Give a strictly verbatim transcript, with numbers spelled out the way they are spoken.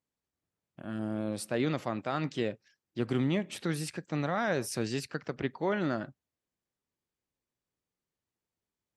Э, стою на Фонтанке. Я говорю, мне что-то здесь как-то нравится, здесь как-то прикольно.